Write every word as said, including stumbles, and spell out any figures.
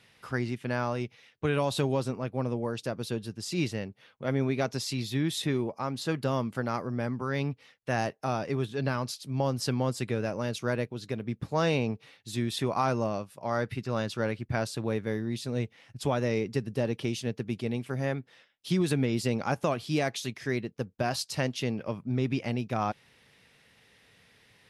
crazy finale, but it also wasn't like one of the worst episodes of the season. I mean, we got to see Zeus, who I'm so dumb for not remembering that uh, it was announced months and months ago that Lance Reddick was going to be playing Zeus, who I love. R I P to Lance Reddick. He passed away very recently. That's why they did the dedication at the beginning for him. He was amazing. I thought he actually created the best tension of maybe any god.